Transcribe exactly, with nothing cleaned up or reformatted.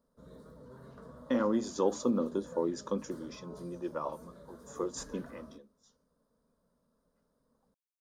Henry is also noted for his contributions in the development of first steam engines.